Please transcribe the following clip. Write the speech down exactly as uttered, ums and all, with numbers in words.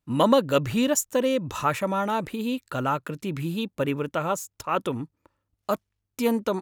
मम गभीरस्तरे भाषमाणाभिः कलाकृतिभिः परिवृतः स्थातुम् अत्यन्तम्